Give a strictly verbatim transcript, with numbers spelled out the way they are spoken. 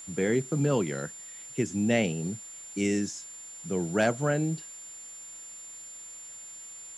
very familiar. His name is the Reverend